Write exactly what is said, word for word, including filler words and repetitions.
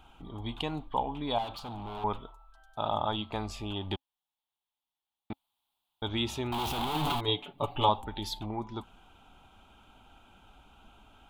we can probably add some more. Uh, you can see resim to make a cloth pretty smooth look.